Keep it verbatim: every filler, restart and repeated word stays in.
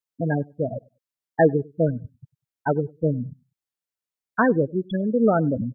and I said, I will furnish, I will furnish. I would return to London,